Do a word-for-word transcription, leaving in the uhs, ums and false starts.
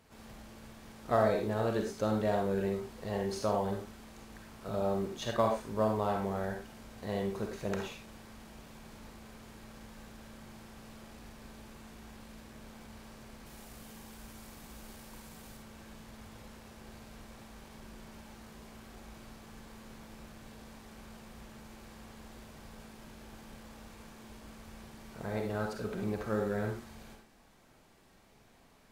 Alright, now that it's done downloading and installing, um, check off Run LimeWire and click Finish. Alright, now it's opening the program.